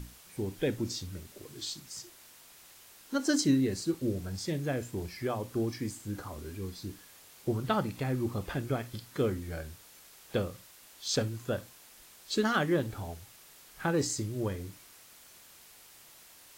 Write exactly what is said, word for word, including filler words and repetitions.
所对不起美国的事情。那这其实也是我们现在所需要多去思考的，就是我们到底该如何判断一个人的身份，是他的认同，他的行为，